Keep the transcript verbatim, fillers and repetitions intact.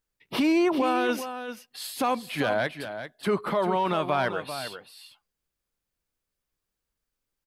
He was, he was subject, subject to coronavirus. To coronavirus.